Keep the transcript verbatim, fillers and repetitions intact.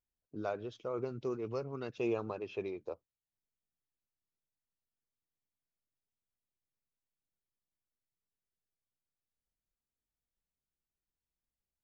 Largest organ तो liver होना चाहिए हमारे शरीर का।